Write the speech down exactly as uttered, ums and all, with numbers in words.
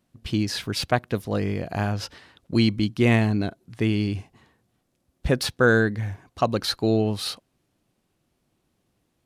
piece, respectively, as we begin the Pittsburgh Public Schools